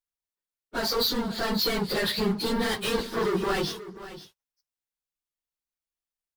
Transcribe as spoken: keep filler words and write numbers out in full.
Pasó su infancia entre Argentina e Uruguay.